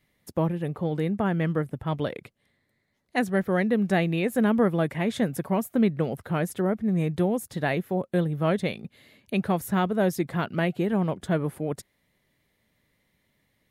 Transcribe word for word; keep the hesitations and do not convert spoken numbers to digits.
Spotted and called in by a member of the public. As referendum day nears, a number of locations across the mid-north coast are opening their doors today for early voting. In Coffs Harbour, those who can't make it on October fourteenth